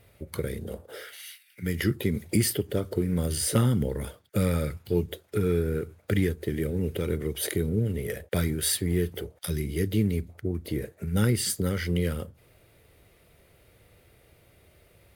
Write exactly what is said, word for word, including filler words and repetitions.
Ukrajinu. Međutim, isto tako ima zamora a, kod a, prijatelja unutar Evropske unije, pa i u svijetu. Ali jedini put je najsnažnija